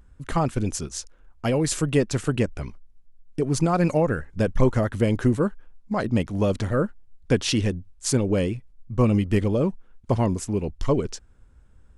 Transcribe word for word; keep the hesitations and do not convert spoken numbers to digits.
Confidences. I always forget to forget them. It was not in order that Pocock Vancouver might make love to her, that she had sent away Bonamy Bigelow, the harmless little poet.